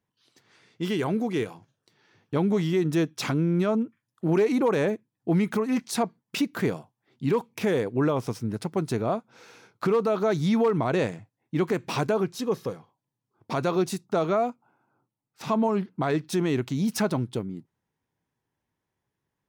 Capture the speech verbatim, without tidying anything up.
이게 영국이에요. 영국 이게 이제 작년 올해 일월에 오미크론 일 차 피크예요. 이렇게 올라갔었습니다. 첫 번째가. 그러다가 이월 말에 이렇게 바닥을 찍었어요. 바닥을 찍다가 삼월 말쯤에 이렇게 이 차 정점이